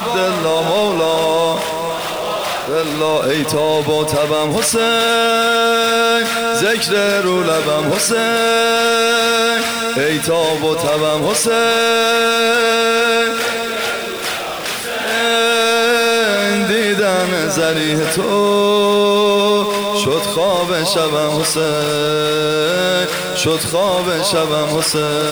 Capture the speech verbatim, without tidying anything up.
دلا مولا دلا ای تاب و تبم حسین ذکر رو لبم حسین ای تاب و تبم حسین دیدن زریح تو شد خواب شبم حسین شد خواب شبم حسین